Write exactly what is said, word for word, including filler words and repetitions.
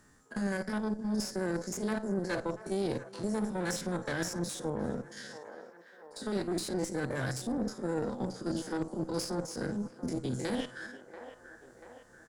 Euh, la réponse, euh, que c'est là pour nous apporter des informations intéressantes sur, euh, sur l'évolution des interactions entre, entre différentes composantes euh, des paysages.